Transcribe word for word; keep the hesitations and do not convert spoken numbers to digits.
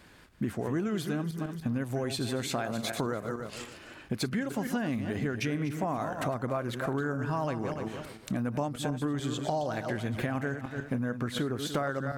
before we lose them and their voices are silenced forever. It's a beautiful thing to hear Jamie Farr talk about his career in Hollywood and the bumps and bruises all actors encounter in their pursuit of stardom